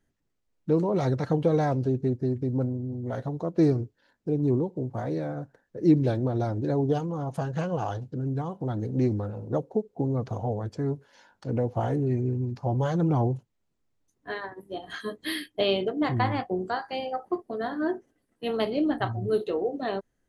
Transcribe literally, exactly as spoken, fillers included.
Nếu nói là người ta không cho làm thì thì thì thì mình lại không có tiền, cho nên nhiều lúc cũng phải ờ, im lặng mà làm chứ đâu dám ờ, phản kháng lại. Cho nên đó cũng là những điều mà góc khuất của người thợ hồ, chứ đâu phải gì thoải mái lắm đâu. À dạ. Thì đúng là cái Ừ. nào cũng có cái góc khuất của nó hết, nhưng mà nếu mà gặp một người chủ mà